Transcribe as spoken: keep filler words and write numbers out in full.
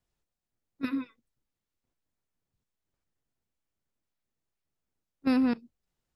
हम्म हम्म हम्म